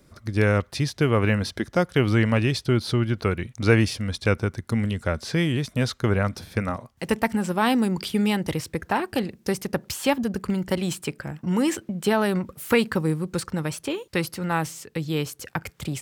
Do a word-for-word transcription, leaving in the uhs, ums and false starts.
где артисты во время спектакля взаимодействуют с аудиторией. В зависимости от этой коммуникации есть несколько вариантов финала. Это так называемый мокюментари спектакль, то есть это псевдодокументалистика. Мы делаем фейковый выпуск новостей, то есть у нас есть актриса,